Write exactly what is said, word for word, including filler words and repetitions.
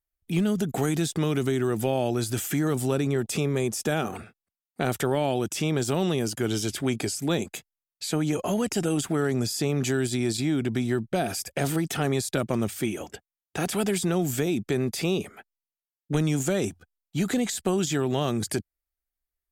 You know, the greatest motivator of all is the fear of letting your teammates down. After all, a team is only as good as its weakest link. So you owe it to those wearing the same jersey as you to be your best every time you step on the field. That's why there's no vape in team. When you vape, you can expose your lungs to